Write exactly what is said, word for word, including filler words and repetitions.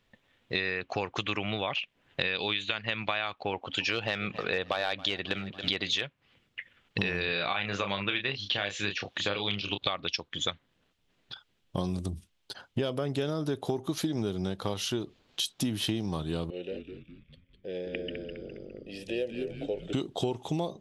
e, korku durumu var. E, o yüzden hem bayağı korkutucu hem e, bayağı gerilim gerici. E, aynı zamanda bir de hikayesi de çok güzel, oyunculuklar da çok güzel. Anladım. Ya ben genelde korku filmlerine karşı ciddi bir şeyim var ya, böyle. Ee, izleyebiliyorum korku. Korkuma